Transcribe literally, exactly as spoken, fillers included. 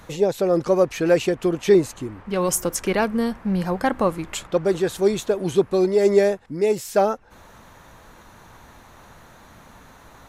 Solonkowo przy Lesie Turczyńskim. Białostocki radny Michał Karpowicz. To będzie swoiste uzupełnienie miejsca